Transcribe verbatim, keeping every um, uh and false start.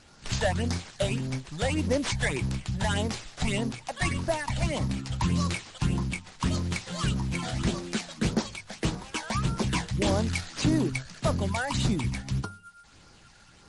Seven, eight, lay them straight. Nine, ten, a big fat hen. One, two, buckle my shoe.